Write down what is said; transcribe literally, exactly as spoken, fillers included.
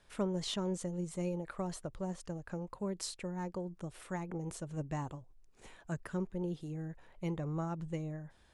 From the Champs-Élysées and across the Place de la Concorde straggled the fragments of the battle. A company here and a mob there,